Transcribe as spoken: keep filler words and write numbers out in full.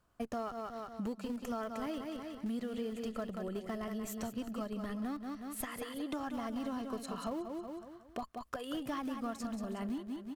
त बुकिङ क्लर्कलाई मेरो rail ticket भोलिका लागि स्थगित गरी माग्न साह्रै डर लागिरहेको छ हौ। पक्कै गाली गर्छन् होला नि।